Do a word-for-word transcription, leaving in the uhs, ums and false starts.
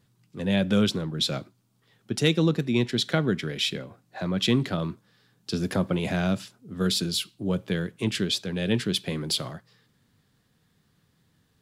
and add those numbers up. But take a look at the interest coverage ratio. How much income does the company have versus what their interest, their net interest payments are?